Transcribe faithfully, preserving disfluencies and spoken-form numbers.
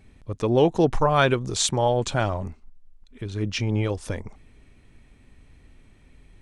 But the local pride of the small town is a genial thing.